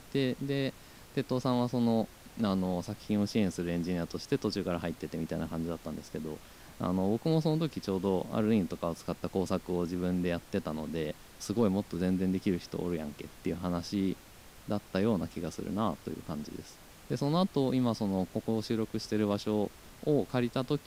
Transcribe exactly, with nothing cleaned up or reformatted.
て、で鉄塔さんはそのあの作品を支援するエンジニアとして途中から入っててみたいな感じだったんですけど、あの僕もその時ちょうどアルインとかを使った工作を自分でやってたので、すごいもっと全然できる人おるやんけっていう話だったような気がするなという感じです。でその後今そのここを収録してる場所を借りた時